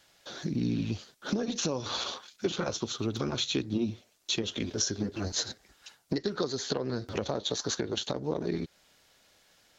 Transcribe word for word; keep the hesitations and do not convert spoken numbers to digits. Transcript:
I, no i co? Jeszcze raz powtórzę, dwanaście dni ciężkiej, intensywnej pracy. Nie tylko ze strony Rafała Trzaskowskiego sztabu, ale i